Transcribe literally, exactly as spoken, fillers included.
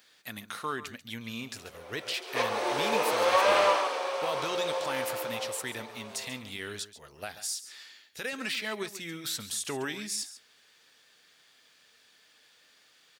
and encouragement you need to live a rich and meaningful life now while building a plan for financial freedom in ten years or less. Today I'm going to share with you some stories